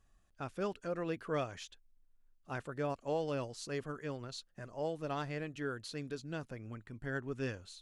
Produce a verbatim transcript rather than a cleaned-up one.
I felt utterly crushed. I forgot all else save her illness, and all that I had endured seemed as nothing when compared with this.